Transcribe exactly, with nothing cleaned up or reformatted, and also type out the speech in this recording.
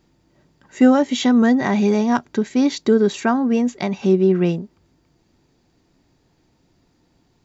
fewer fishermen are heading out to fish due to strong winds and heavy rain